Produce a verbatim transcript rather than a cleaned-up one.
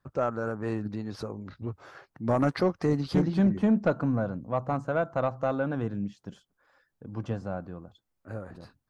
taraftarlara verildiğini savunmuş. Bu bana çok tehlikeli Tüm, tüm, geliyor. tüm takımların vatansever taraftarlarına verilmiştir bu ceza diyorlar. Evet. Hocam.